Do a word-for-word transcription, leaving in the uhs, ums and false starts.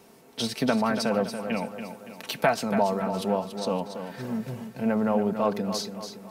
just to keep that mindset of, you know, keep passing the ball around as well. So you never know with Pelicans.